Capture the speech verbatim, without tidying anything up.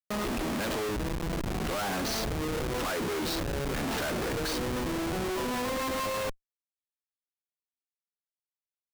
metal, glass, fibers, and fabrics.